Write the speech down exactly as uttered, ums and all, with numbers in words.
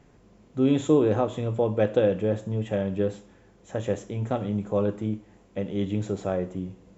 doing so will help Singapore better address new challenges such as income inequality and ageing society